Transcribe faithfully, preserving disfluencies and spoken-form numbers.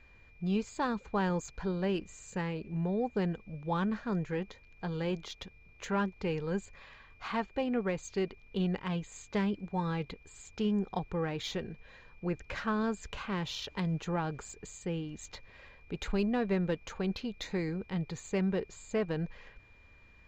New South Wales police say more than one hundred alleged drug dealers have been arrested in a statewide sting operation, with cars, cash and drugs seized. Between November twenty-two and December seventh,